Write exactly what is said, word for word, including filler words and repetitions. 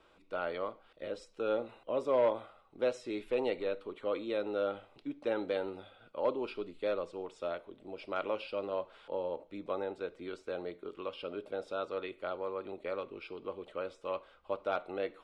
Ezt az a veszély fenyeget, hogyha ilyen ütemben adósodik el az ország, hogy most már lassan a, a pé i bé, a nemzeti össztermék lassan ötven százalékával vagyunk eladósodva, hogyha ezt a határt meg